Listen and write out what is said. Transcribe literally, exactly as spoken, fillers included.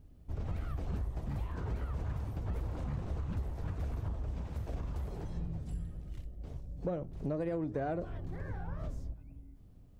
Bueno, no quería ultear.